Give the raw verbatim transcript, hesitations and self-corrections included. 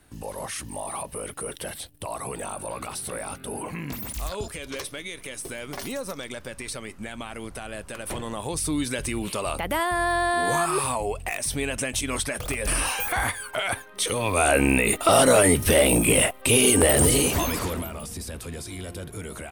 Boros marha pörköltet, tarhonyával a gasztrojától. Hm. Ahó, kedves, megérkeztem. Mi az a meglepetés, amit nem árultál el telefonon a hosszú üzleti út alatt? Tadám! Wow, eszméletlen csinos lettél. Giovanni, aranypenge, kéne né? Amikor már azt hiszed, hogy az életed örökre